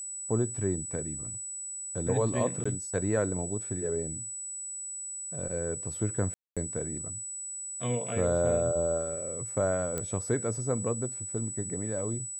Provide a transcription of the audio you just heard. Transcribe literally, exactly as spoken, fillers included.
بوليت ترين تقريبا، اللي هو بوليت ترين. القطر السريع اللي موجود في اليابان. آه، التصوير كان في اليابان تقريبا. اه ف ايوه فعلا. فشخصية اساسا براد بيت في الفيلم كانت جميلة قوي.